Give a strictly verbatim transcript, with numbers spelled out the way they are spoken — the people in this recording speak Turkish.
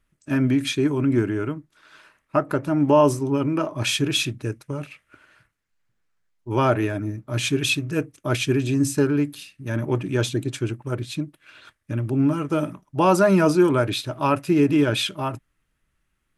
En büyük şeyi onu görüyorum. Hakikaten bazılarında aşırı şiddet var. Var yani aşırı şiddet, aşırı cinsellik yani o yaştaki çocuklar için. Yani bunlar da bazen yazıyorlar işte artı yedi yaş,